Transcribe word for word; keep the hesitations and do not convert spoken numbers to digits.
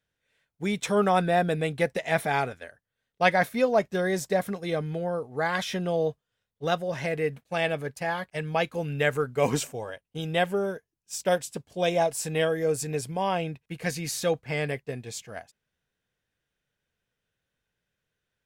we turn on them and then get the F out of there. Like, I feel like there is definitely a more rational, level-headed plan of attack, and Michael never goes for it. He never starts to play out scenarios in his mind because he's so panicked and distressed.